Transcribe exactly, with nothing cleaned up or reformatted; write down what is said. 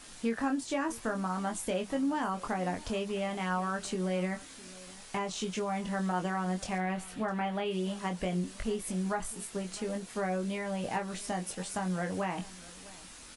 "Here comes Jasper, Mama, safe and well," cried Octavia an hour or two later, as she joined her mother on the terrace, where my lady had been pacing restlessly to and fro nearly ever since her son rode away.